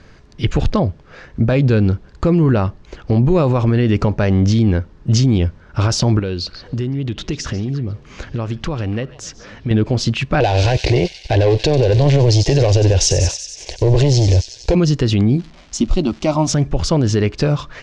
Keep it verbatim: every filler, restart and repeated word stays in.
Et pourtant, Biden, comme Lula, ont beau avoir mené des campagnes dignes, dignes, rassembleuses, dénuées de tout extrémisme, leur victoire est nette, mais ne constitue pas la raclée à la hauteur de la dangerosité de leurs adversaires. Au Brésil, comme aux États-Unis, si près de quarante-cinq pour cent des électeurs